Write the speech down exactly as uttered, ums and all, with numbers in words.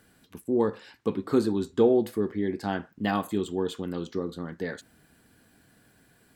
before, but because it was dulled for a period of time, now it feels worse when those drugs aren't there.